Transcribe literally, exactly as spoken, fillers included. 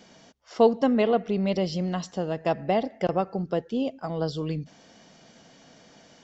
Fou també la primera gimnasta de Cap Verd que va competir en les Olimpíades.